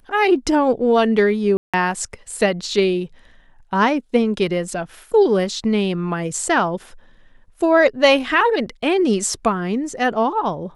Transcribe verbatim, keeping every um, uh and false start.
"I don't wonder you ask," said she. "I think it is a foolish name myself, for they haven't any spines at all."